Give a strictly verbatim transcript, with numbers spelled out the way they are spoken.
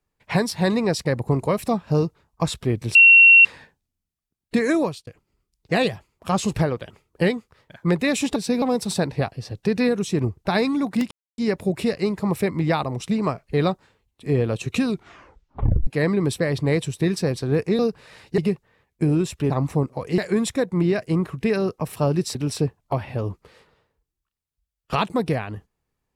Hans handlinger skaber kun grøfter, had og splittelse. Det øverste. Ja, ja. Rasmus Paludan. Ikke? Ja. Men det, jeg synes, der sikkert var interessant her, Asad, det er det, du siger nu. Der er ingen logik i at provokere en komma fem milliarder muslimer eller, eller Tyrkiet gamle med Sveriges N A T O's deltagelse af det ikke øget splittet samfund, og jeg ønsker et mere inkluderet og fredeligt sættelse og had. Ret mig gerne.